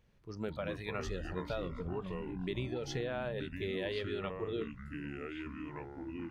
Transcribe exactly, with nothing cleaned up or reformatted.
Pues me parece que no ha sido acertado, pero bueno, bienvenido sea el que haya habido un acuerdo